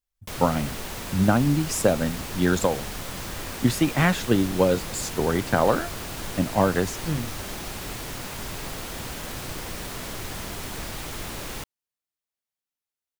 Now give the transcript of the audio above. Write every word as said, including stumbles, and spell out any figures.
Brian, ninety-seven years old. You see, Ashley was a storyteller, an artist, mm.